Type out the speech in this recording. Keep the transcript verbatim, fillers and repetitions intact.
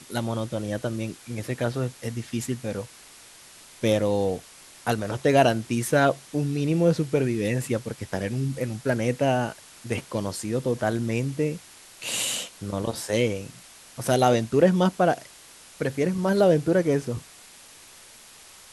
la monotonía también en ese caso es, es difícil, pero, pero al menos te garantiza un mínimo de supervivencia, porque estar en un, en un planeta desconocido totalmente, no lo sé. O sea, la aventura es más para... ¿Prefieres más la aventura que eso?